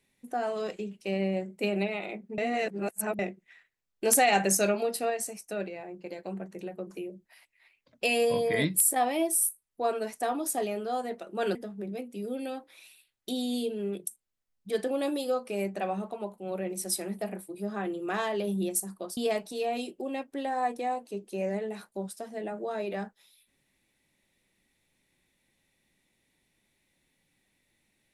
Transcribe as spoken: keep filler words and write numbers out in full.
estado y que tiene, eh, no sabe, no sé, atesoro mucho esa historia y quería compartirla contigo. Ok. Eh, ¿sabes? Cuando estábamos saliendo de, pa- bueno, dos mil veintiuno y mm, yo tengo un amigo que trabaja como con organizaciones de refugios a animales y esas cosas. Y aquí hay una playa que queda en las costas de La Guaira